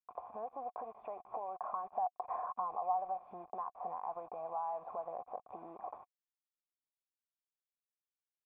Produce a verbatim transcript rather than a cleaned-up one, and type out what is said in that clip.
And this is a pretty straightforward concept. Um, a lot of us use maps in our everyday lives, whether it's at the